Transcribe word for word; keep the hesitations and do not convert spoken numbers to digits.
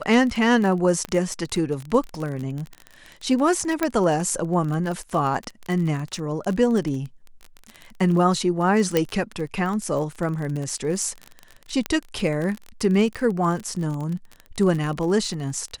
Aunt Hannah was destitute of book learning, she was nevertheless a woman of thought and natural ability. And while she wisely kept her counsel from her mistress, she took care to make her wants known to an abolitionist.